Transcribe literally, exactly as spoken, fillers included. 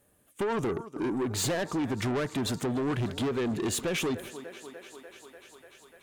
further exactly the directives that the Lord had given, especially